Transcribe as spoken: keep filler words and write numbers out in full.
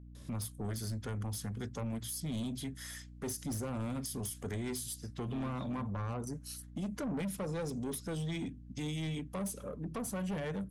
nas coisas, então é bom sempre estar muito ciente, pesquisar antes os preços, ter toda uma, uma base, e também fazer as buscas de, de, pass- de passagem aérea